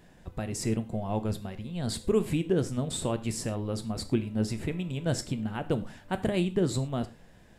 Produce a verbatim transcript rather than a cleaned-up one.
Apareceram com algas marinhas providas não só de células masculinas e femininas que nadam, atraídas umas